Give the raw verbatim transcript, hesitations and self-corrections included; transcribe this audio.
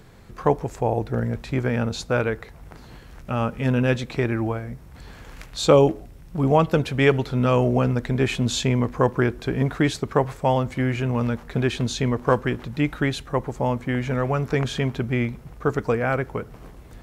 propofol during a T V anesthetic uh, in an educated way. So we want them to be able to know when the conditions seem appropriate to increase the propofol infusion, when the conditions seem appropriate to decrease propofol infusion, or when things seem to be perfectly adequate.